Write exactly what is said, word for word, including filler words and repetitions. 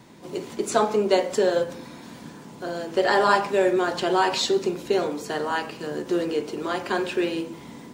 It, it's something that uh, uh, that I like very much. I like shooting films. I like uh, doing it in my country.